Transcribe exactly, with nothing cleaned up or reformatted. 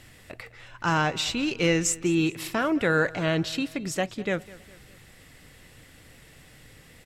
Uh, she is the founder and chief executive